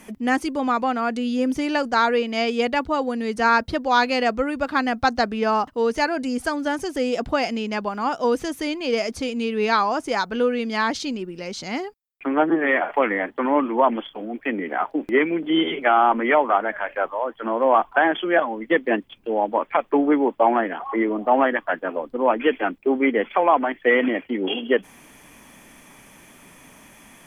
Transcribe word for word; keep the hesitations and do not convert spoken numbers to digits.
နန်စီပေါ်မှာပေါ့နော်ဒီရေမဆေးလောက်သားတွေနဲ့ရဲတပ်ဖွဲ့ဝင်တွေကြားဖြစ်ပွားခဲ့တဲ့ပရိပခနဲ့ပတ်သက်ပြီးတော့ဟိုဆရာတို့ဒီစုံစမ်းစစ်ဆေးအဖွဲ့အနေနဲ့ပေါ့နော်ဟိုစစ်ဆေးနေတဲ့အခြေအနေတွေကရောဆရာဘယ်လိုတွေများရှိနေပြီလဲရှင်စုံစမ်းနေတဲ့အဖွဲ့တွေကကျွန်တော်တို့လူကမစုံဖြစ်နေတာအခုရဲမှုကြီးကမရောက်လာတဲ့ခါကျတော့ကျွန်တော်တို့ကတိုင်းအစိုးရကိုရက်ပြန်တော့ပေါ့ထပ်တိုးပေးဖို့တောင်းလိုက်တာပေဝင်တောင်းလိုက်တဲ့ခါကျတော့တို့ကရက်ပြန်တိုးပေးတယ်၆လပိုင်းဆယ်ရက်နေ့အထိကိုရက်